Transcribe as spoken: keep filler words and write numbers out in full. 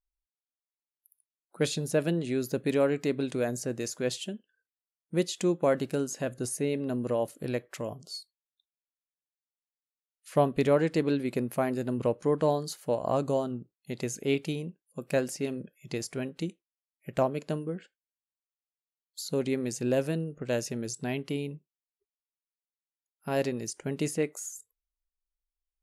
Question seven. Use the periodic table to answer this question. Which two particles have the same number of electrons? From periodic table we can find the number of protons. For argon it is eighteen, for calcium it is twenty, atomic number. Sodium is eleven, potassium is nineteen, iron is twenty-six,